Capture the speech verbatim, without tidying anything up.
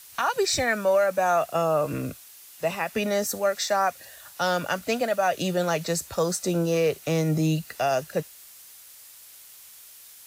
I'll be sharing more about um, the happiness workshop. Um, I'm thinking about even like just posting it in the uh,